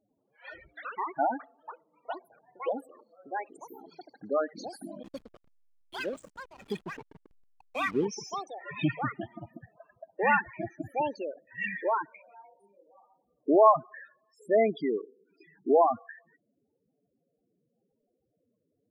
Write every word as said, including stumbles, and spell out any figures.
Huh? Yes? Darkness. This? This? Walk. Thank you. Walk. Walk. Thank you. Walk.